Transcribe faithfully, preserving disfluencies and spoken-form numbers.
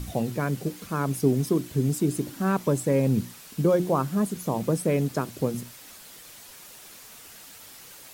ของการคุกคามสูงสุดถึง สี่สิบห้าเปอร์เซ็นต์ โดยกว่า ห้าสิบสองเปอร์เซ็นต์ จากผล